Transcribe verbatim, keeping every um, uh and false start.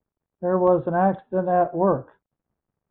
There was an accident at work.